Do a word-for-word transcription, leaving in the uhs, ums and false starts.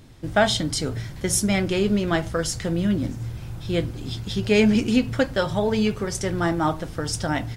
confession to. This man gave me my first communion. He had, he gave me, he put the Holy Eucharist in my mouth the first time.